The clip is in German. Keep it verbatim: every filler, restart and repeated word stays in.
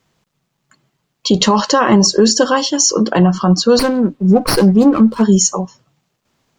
Die Tochter eines Österreichers und einer Französin wuchs in Wien und Paris auf.